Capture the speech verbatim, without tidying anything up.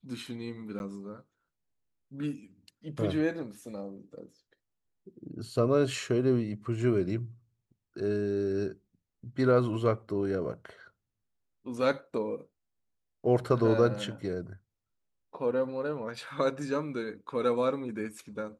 Düşüneyim biraz da. Bir ipucu Ha. verir misin abi birazcık? Sana şöyle bir ipucu vereyim. Ee, biraz uzak doğuya bak. Uzak Doğu. Orta doğudan çık He. yani. Kore more mi acaba diyeceğim de Kore var mıydı eskiden?